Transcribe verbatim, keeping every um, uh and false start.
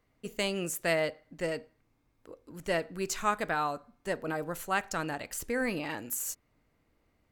things that that that we talk about, that when I reflect on that experience,